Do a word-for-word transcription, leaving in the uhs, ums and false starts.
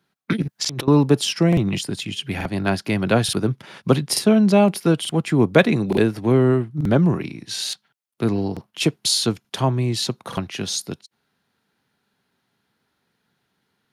Seemed a little bit strange that you should be having a nice game of dice with him, but it turns out that what you were betting with were memories, little chips of Tommy's subconscious that